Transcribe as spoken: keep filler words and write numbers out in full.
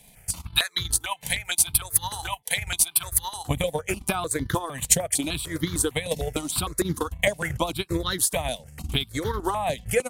That means no payments until fall. No payments until fall. With over eight thousand cars, trucks, and S U Vs available, there's something for every budget and lifestyle. Pick your ride. Get a